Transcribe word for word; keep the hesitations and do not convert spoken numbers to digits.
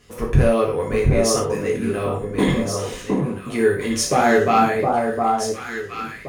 propelled, or maybe propelled, it's something that you know, or maybe it's something that, you know, you're inspired by. Inspired by. Inspired by.